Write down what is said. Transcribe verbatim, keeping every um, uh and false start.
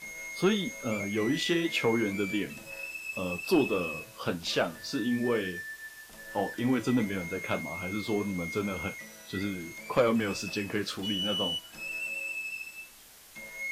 所以呃，有一些球员的脸，呃，做的很像，是因为哦，因为真的没有人在看吗？还是说你们真的很就是快要没有时间可以处理那种